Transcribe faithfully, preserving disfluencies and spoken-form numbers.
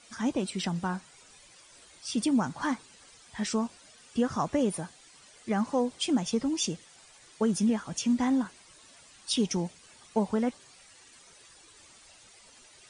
还得去上班。洗净碗筷，他说，叠好被子，然后去买些东西。我已经列好清单了。记住，我回来。